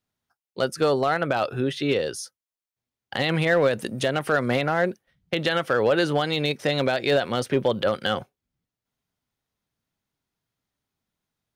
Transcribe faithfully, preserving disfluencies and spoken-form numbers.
Let's go learn about who she is. I am here with Jennifer Maynard. Hey Jennifer, what is one unique thing about you that most people don't know?